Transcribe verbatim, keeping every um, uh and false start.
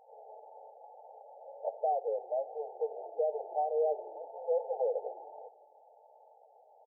A Father, nineteen sixty-seven Pontiac Beach is available.